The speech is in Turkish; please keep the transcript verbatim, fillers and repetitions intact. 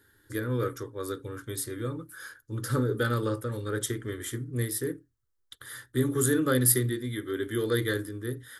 Genel olarak çok fazla konuşmayı seviyor ama bunu da ben Allah'tan onlara çekmemişim. Neyse. Benim kuzenim de aynı senin dediği gibi böyle bir olay geldiğinde